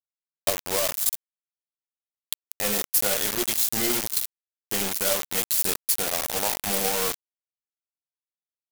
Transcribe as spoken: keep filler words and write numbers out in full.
of rust. And it, uh, it really smooths things out, makes it uh, a lot more